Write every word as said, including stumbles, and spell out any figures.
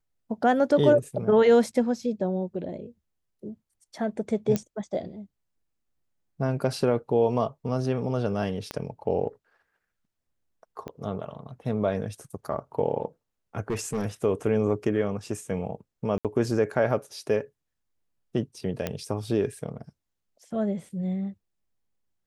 他のところといいですね。動揺してほしいと思うくらい、ちゃんと徹底ね、してましたよね。何かしらこう、まあ、同じものじゃないにしても、こう、こうなんだろうな、転売の人とか、こう、悪質な人を取り除けるようなシステムを、まあ、独自で開発して、スイッチみたいにしてほしいですよね。そうですね。